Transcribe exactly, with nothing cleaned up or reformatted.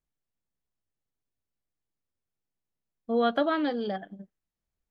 هو طبعا